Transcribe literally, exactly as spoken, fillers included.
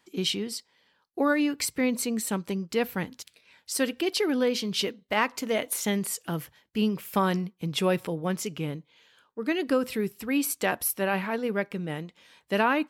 issues, or are you experiencing something different? So to get your relationship back to that sense of being fun and joyful once again, we're going to go through three steps that I highly recommend that I